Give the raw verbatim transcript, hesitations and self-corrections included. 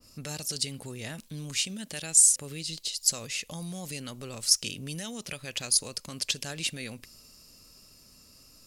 Bardzo dziękuję. Musimy teraz powiedzieć coś o mowie noblowskiej. Minęło trochę czasu, odkąd czytaliśmy ją